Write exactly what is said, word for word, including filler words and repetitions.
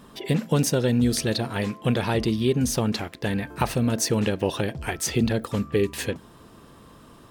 in unseren Newsletter ein und erhalte jeden Sonntag deine Affirmation der Woche als Hintergrundbild für